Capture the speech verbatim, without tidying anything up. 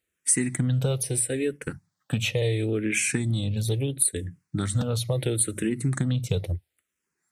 Все рекомендации Совета, включая его решения и резолюции, должны рассматриваться Третьим комитетом.